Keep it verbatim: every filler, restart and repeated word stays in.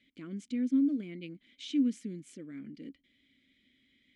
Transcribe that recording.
Downstairs on the landing, she was soon surrounded.